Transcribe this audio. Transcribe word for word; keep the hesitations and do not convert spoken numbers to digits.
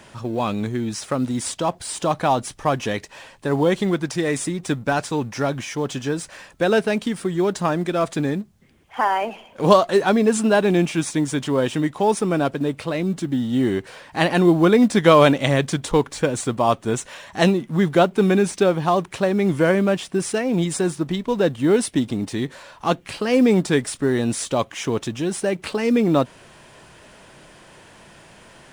Huang, who's from the Stop Stockouts project. They're working with the T A C to battle drug shortages. Bella, thank you for your time. Good afternoon. Hi. Well, I mean, isn't that an interesting situation? We call someone up and they claim to be you, and, and we're willing to go on air to talk to us about this. And we've got the Minister of Health claiming very much the same. He says the people that you're speaking to are claiming to experience stock shortages. They're claiming not